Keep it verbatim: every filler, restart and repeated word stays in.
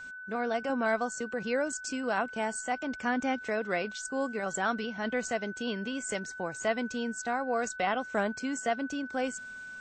nor LEGO Marvel Superheroes two Outcast Second Contact Road Rage Schoolgirl Zombie Hunter seventeen The Sims four seventeen Star Wars Battlefront two seventeen Place